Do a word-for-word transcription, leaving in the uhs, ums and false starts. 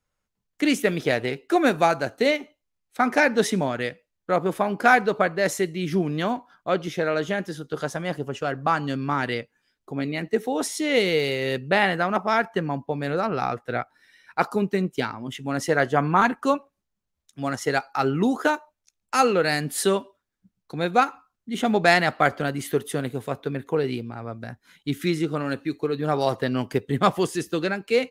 Cristian mi chiede, come va da te? Fa un caldo si muore, proprio fa un caldo per essere di giugno, oggi c'era la gente sotto casa mia che faceva il bagno in mare come niente fosse, bene da una parte ma un po' meno dall'altra, accontentiamoci. Buonasera a Gianmarco, buonasera a Luca, a Lorenzo, come va? Diciamo bene, a parte una distorsione che ho fatto mercoledì, ma vabbè, il fisico non è più quello di una volta e non che prima fosse sto granché.